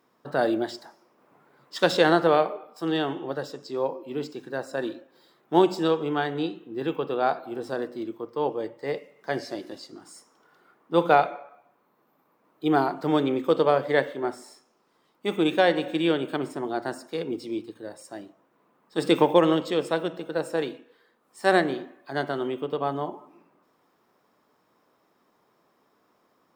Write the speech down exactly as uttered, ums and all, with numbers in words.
多々ありました。しかしあなたはそのような私たちを許してくださり、もう一度御前に出ることが許されていることを覚えて感謝いたします。どうか今共に御言葉を開きます。よく理解できるように神様が助け導いてください。そして心の内を探ってくださり、さらにあなたの御言葉の